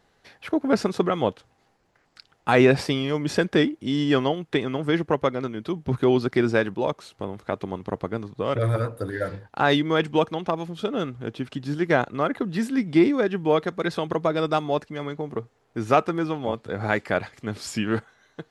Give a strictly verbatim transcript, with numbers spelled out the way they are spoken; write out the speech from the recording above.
A gente ficou conversando sobre a moto. Aí assim eu me sentei e eu não tenho, eu não vejo propaganda no YouTube porque eu uso aqueles adblocks pra não ficar tomando propaganda toda hora. Aham, tá ligado? Aí o meu adblock não tava funcionando. Eu tive que desligar. Na hora que eu desliguei o adblock, apareceu uma propaganda da moto que minha mãe comprou. Exata mesma moto. Eu, ai, cara, não é possível.